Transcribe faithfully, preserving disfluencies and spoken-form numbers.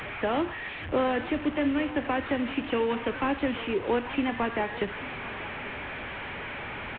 Ce putem noi să facem și ce o să facem și oricine poate accesa.